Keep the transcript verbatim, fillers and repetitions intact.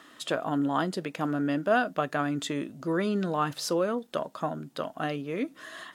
online to become a member by going to green life soil dot com dot a u.